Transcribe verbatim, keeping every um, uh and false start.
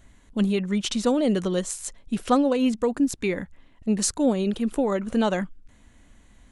When he had reached his own end of the lists, he flung away his broken spear, and Gascoyne came forward with another.